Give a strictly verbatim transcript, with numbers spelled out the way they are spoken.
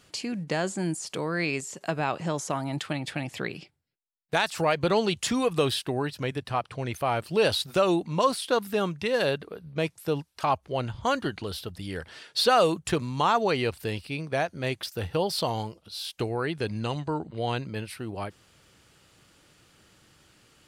two dozen stories about Hillsong in twenty twenty-three. That's right, but only two of those stories made the top twenty-five list, though most of them did make the top one hundred list of the year. So, to my way of thinking, that makes the Hillsong story the number one ministry watch.